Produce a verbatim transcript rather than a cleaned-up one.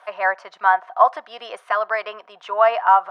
For Heritage Month, Ulta Beauty is celebrating the joy of